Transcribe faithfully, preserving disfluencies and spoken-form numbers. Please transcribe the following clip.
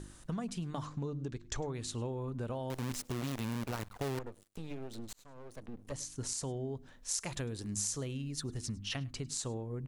The mighty Mahmud, the victorious lord, that all the misbelieving black horde of fears and sorrows that infest the soul scatters and slays with his enchanted sword,